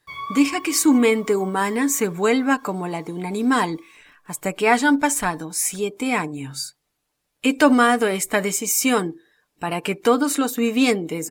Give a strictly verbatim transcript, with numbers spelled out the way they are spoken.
Deja que su mente humana se vuelva como la de un animal hasta que hayan pasado siete años. He tomado esta decisión para que todos los vivientes